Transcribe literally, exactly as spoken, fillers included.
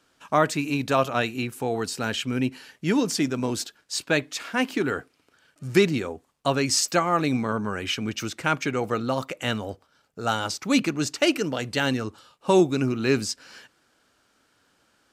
rte.ie forward slash Mooney, you will see the most spectacular video of a starling murmuration which was captured over Lough Ennell last week. It was taken by Daniel Hogan, who lives